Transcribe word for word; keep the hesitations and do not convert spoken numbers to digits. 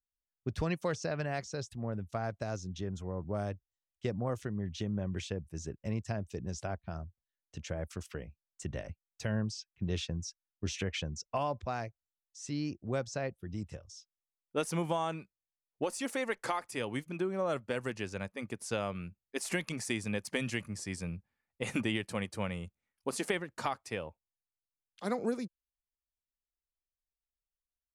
With twenty-four seven access to more than five thousand gyms worldwide, get more from your gym membership. Visit anytime fitness dot com to try it for free today. Terms, conditions, restrictions all apply. See website for details. Let's move on. What's your favorite cocktail? We've been doing a lot of beverages, and I think it's um it's drinking season. It's been drinking season in the year twenty twenty. What's your favorite cocktail? I don't really